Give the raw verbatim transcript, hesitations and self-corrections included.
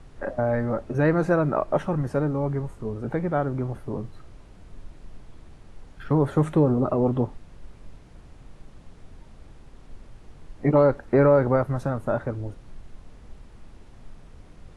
ايوه، زي مثلا اشهر مثال اللي هو جيم اوف ثرونز، انت كده عارف جيم اوف ثرونز. شوف شفته ولا لا برضه؟ ايه رايك ايه رايك بقى في مثلا في اخر موسم؟